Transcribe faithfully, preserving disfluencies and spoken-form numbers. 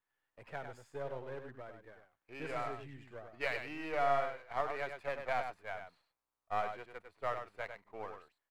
and kind of settle everybody down. He, this uh, is a huge drive. Yeah, he uh, already has ten pass attempts uh, just at the start of the second quarter.